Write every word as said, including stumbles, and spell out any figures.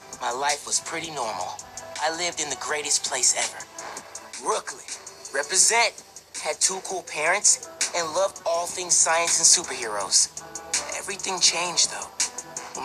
My life was pretty normal. I lived in the greatest place ever. Brooklyn. Represent. Had two cool parents and loved all things science and superheroes. Everything changed, though.